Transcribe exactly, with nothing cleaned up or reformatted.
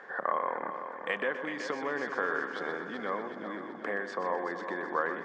Um, and definitely some learning curves, and you know, we, parents don't always get it right.